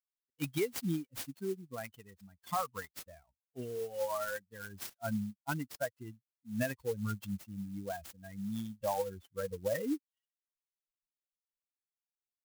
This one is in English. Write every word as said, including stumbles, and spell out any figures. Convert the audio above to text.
it gives me a security blanket if my car breaks down or there's an unexpected medical emergency in the U S and I need dollars right away.